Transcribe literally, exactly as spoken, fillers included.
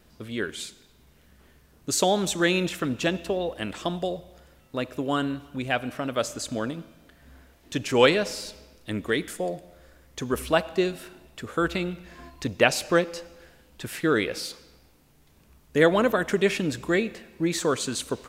of years. The Psalms range from gentle and humble, like the one we have in front of us this morning, to joyous and grateful, to reflective, to hurting, to desperate, to furious. They are one of our tradition's great resources for